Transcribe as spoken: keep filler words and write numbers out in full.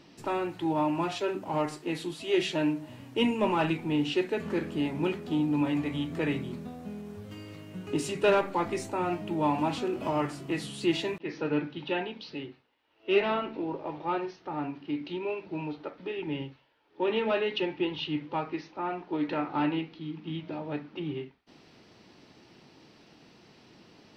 पाकिस्तान तुआ martial arts association in ममालिक में शिरकत करके मुल्क की नुमाइंदगी करेगी। इसी तरह पाकिस्तान तुआ मार्शल आर्ट्स एसोसिएशन के सदर की जानिब से ईरान और अफगानिस्तान की टीमों को मुस्तकबिल में होने वाले चैंपियनशिप पाकिस्तान कोयटा आने की भी दावत दी है।